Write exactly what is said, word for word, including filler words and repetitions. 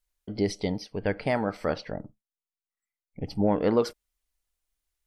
distance with our camera frustum. It's more, it looks